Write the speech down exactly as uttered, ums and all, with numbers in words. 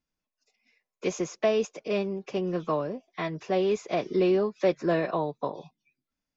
This is based in Kingaroy and plays at Leo Fiedler Oval.